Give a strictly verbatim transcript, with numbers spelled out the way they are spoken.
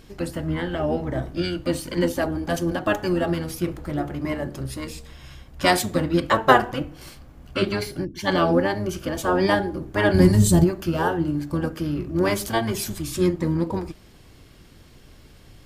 pues terminan la obra. Y pues la segunda, la segunda parte dura menos tiempo que la primera, entonces queda súper bien. Aparte, ellos, o sea, la obra ni siquiera está hablando, pero no es necesario que hablen, con lo que muestran es suficiente. Uno como que